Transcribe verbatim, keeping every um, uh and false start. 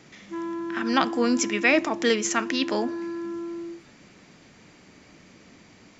I'm not going to be very popular with some people.